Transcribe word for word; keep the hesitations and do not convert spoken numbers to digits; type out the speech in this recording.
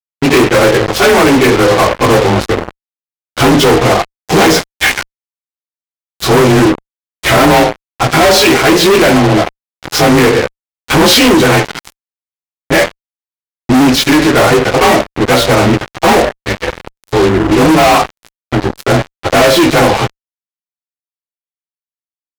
見ていただいて、最後まで見ていただければ分かると思うんですけど、館長から来ないぞみたいな、そういうキャラの新しい配置みたいなものがたくさん見れて楽しいんじゃないか。ね。にじゅうきゅうから入った方も、昔から見た方も、ね、そういういろんな、なんていうんですかね、新しいキャラを発